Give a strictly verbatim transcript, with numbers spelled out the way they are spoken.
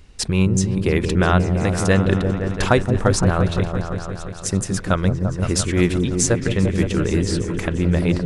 This means he gave to man an extended, Titan personality. Since his coming, the history of each separate individual is, or can be made,